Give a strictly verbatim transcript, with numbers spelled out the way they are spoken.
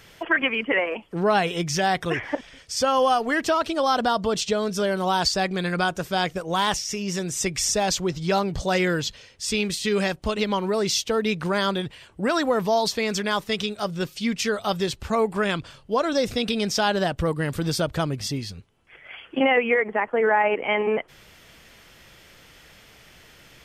I'll forgive you today. Right, exactly. So uh, we were talking a lot about Butch Jones there in the last segment and about the fact that last season's success with young players seems to have put him on really sturdy ground and really where Vols fans are now thinking of the future of this program. What are they thinking inside of that program for this upcoming season? You know, you're exactly right. And